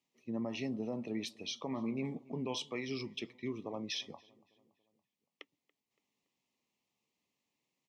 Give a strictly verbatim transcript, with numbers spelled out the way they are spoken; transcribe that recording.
Tinguin amb agenda d'entrevistes com a mínim un dels països objectius de la missió.